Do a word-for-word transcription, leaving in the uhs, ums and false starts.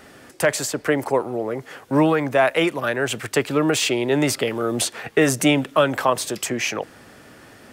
Texas Supreme Court ruling, ruling that eight liners, a particular machine in these game rooms, is deemed unconstitutional.